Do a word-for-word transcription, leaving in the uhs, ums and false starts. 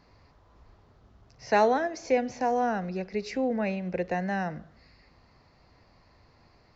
салам всем салам я кричу моим братанам